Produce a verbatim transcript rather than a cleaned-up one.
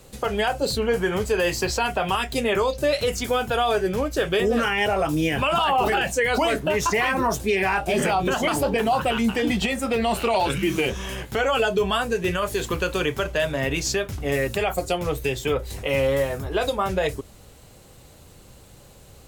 Risparmiato sulle denunce dai sessanta macchine rotte e cinquantanove denunce. Bene. Una era la mia. Ma no, ah, que- que- mi si erano spiegati. Esatto, questo denota l'intelligenza del nostro ospite. Però la domanda dei nostri ascoltatori per te, Meris, eh, te la facciamo lo stesso. Eh, la domanda è